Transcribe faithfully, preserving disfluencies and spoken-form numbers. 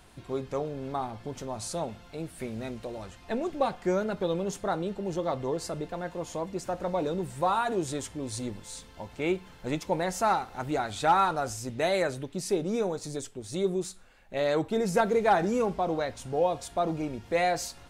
ou então uma continuação, enfim, né, mitológico. É muito bacana, pelo menos para mim como jogador, saber que a Microsoft está trabalhando vários exclusivos, ok? A gente começa a viajar nas ideias do que seriam esses exclusivos, é, o que eles agregariam para o Xbox, para o Game Pass,